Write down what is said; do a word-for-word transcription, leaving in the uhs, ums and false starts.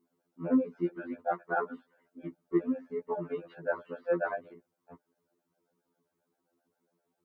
municípios impactados e principalmente da sociedade.